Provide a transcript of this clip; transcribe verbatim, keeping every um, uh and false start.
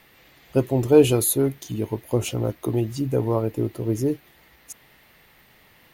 Répondrai-je à ceux qui reprochent à ma comédie d'avoir été autorisée ?